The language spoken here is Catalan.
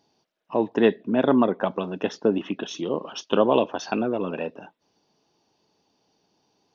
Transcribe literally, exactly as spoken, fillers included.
El tret més remarcable d'aquesta edificació es troba a la façana de la dreta.